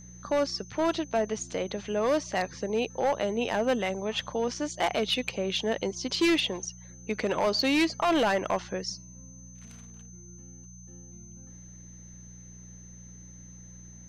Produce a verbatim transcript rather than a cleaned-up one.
course supported by the state of Lower Saxony or any other language courses at educational institutions. You can also use online offers.